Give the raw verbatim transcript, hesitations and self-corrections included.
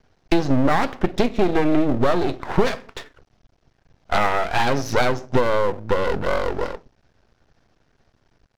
is not particularly well equipped uh, as as the, the, the, the